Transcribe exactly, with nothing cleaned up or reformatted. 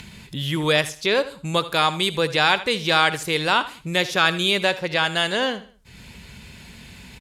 US च मकामी बजार ते यार्ड सेलां नशानियें दा खजाना न।